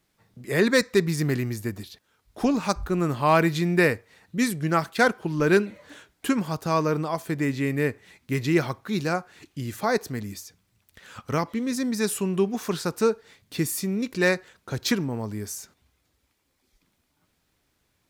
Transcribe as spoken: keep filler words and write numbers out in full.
elbette bizim elimizdedir. Kul hakkının haricinde biz günahkar kulların tüm hatalarını affedeceğini geceyi hakkıyla ifa etmeliyiz. Rabbimizin bize sunduğu bu fırsatı kesinlikle kaçırmamalıyız.